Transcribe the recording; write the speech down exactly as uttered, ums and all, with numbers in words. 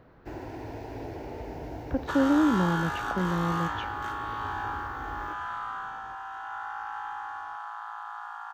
Поцелуй мамочку на ночь.